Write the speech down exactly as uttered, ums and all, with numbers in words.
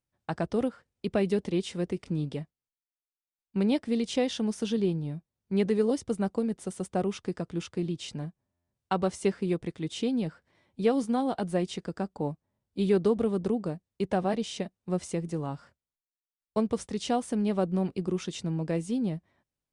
о которых и пойдет речь в этой книге. Мне, к величайшему сожалению, не довелось познакомиться со старушкой-коклюшкой лично. Обо всех ее приключениях я узнала от зайчика Коко, ее доброго друга и товарища во всех делах. Он повстречался мне в одном игрушечном магазине,